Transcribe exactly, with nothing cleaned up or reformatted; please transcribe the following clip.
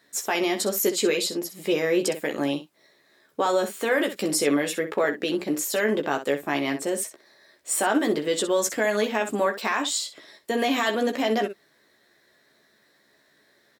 financial situations vary differently. While a third of consumers report being concerned about their finances, some individuals currently have more cash than they had when the pandemic.